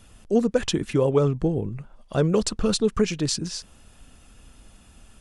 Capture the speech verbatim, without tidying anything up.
All the better if you are well born. I am not a person of prejudices.